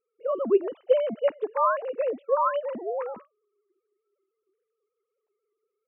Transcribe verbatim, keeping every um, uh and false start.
You're the weakness stand testifying against Ryan and Warner.